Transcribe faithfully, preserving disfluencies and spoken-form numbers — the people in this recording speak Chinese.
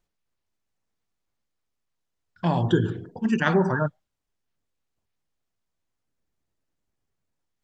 哦，对，空气炸锅好像